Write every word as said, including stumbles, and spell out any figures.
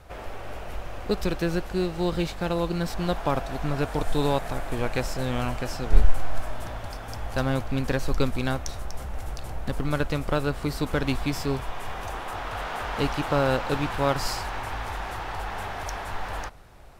Eu de certeza que vou arriscar logo na segunda parte, mas é por todo o ataque, eu já quero saber, eu não quero saber. Também o que me interessa é o campeonato. Na primeira temporada foi super difícil a equipa habituar-se